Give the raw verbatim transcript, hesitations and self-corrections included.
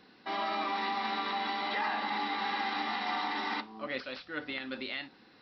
Okay, so I screwed up the end, but the end